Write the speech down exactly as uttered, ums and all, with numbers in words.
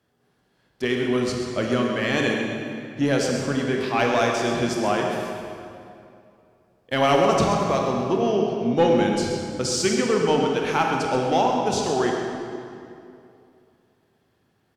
David was a young man, and he has some pretty big highlights in his life. And I want to talk about the little moment, a singular moment that happens along the story